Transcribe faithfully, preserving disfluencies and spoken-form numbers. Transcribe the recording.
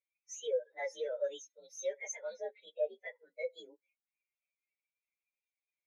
lesió o disfunció que segons el criteri facultatiu